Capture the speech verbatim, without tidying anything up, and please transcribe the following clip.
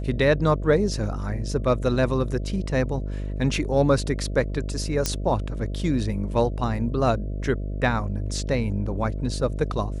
She dared not raise her eyes above the level of the tea table, and she almost expected to see a spot of accusing vulpine blood drip down and stain the whiteness of the cloth.